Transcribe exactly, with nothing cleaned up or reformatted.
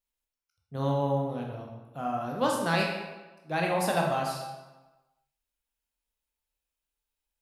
Nung ano, ah, it was night, galing ako sa labas.